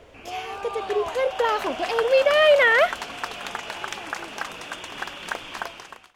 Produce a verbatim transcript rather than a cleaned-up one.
แกก็จะเป็นเพื่อนปลาของตัวเองไม่ได้นะ